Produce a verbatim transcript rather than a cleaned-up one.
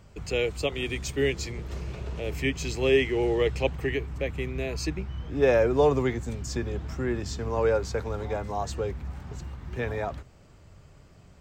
It's uh, something you'd experience in uh, Futures League or uh, club cricket back in uh, Sydney? Yeah, a lot of the wickets in Sydney are pretty similar. We had a second eleven game last week. It was panning out